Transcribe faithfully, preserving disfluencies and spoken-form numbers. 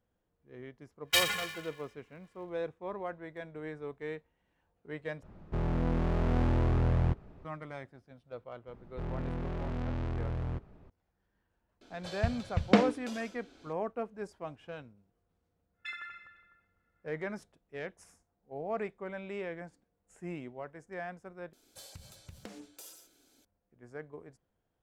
it is proportional to the position. So, therefore, what we can do is okay, we can horizontal axis instead of alpha because one is proportional to the other. And then suppose you make a plot of this function against x or equivalently against c, what is the answer? That it is a go, it is